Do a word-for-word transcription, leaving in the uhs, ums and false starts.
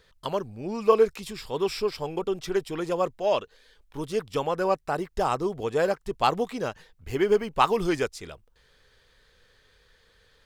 আমার মূল দলের কিছু সদস্য সংগঠন ছেড়ে চলে যাওয়ার পর প্রোজেক্ট জমা দেওয়ার তারিখটা আদৌ বজায় রাখতে পারব কিনা ভেবে ভেবেই পাগল হয়ে যাচ্ছিলাম।